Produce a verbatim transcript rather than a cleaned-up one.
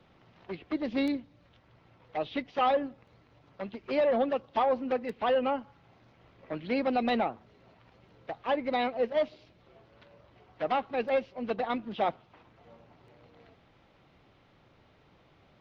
Ich bitte Sie, das Schicksal und die Ehre hunderttausender gefallener und lebender Männer der allgemeinen S S, der Waffen-S S und der Beamtenschaft